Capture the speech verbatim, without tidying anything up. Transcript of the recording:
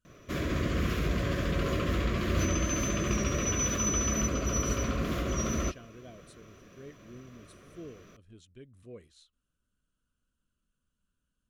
Shouted out so that the great room was full of his big voice.